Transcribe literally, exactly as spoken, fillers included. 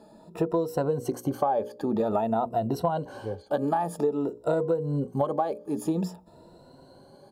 triple seven sixty-five to their lineup, and this one, yes. a nice little urban motorbike, it seems.